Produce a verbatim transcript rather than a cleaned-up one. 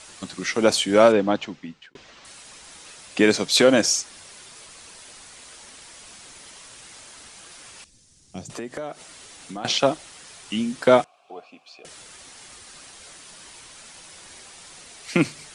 construyó la ciudad de Machu Picchu? ¿Quieres opciones? Azteca, maya, inca o egipcia.